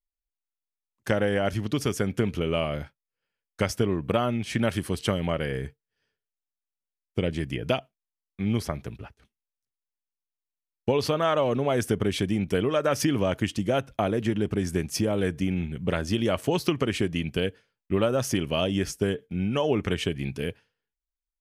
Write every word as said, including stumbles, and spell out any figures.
care ar fi putut să se întâmple la Castelul Bran și n-ar fi fost cea mai mare tragedie. Da, nu s-a întâmplat. Bolsonaro nu mai este președinte. Lula da Silva a câștigat alegerile prezidențiale din Brazilia. Fostul președinte, Lula da Silva, este noul președinte